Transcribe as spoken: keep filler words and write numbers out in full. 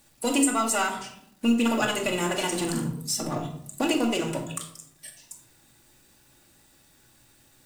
konting sabaw sa yung pinakuloan natin kanina, lagyan natin siya ng sabaw. Konting-konti lang po.